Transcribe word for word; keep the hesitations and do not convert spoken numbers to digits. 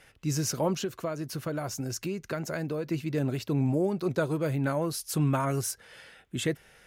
dieses Raumschiff quasi zu verlassen. Es geht ganz eindeutig wieder in Richtung Mond und darüber hinaus zum Mars. Wie schätzt